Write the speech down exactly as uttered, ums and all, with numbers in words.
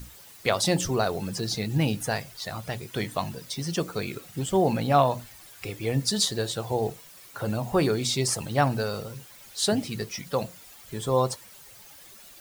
表现出来我们这些内在想要带给对方的，其实就可以了。比如说我们要给别人支持的时候，可能会有一些什么样的身体的举动，比如说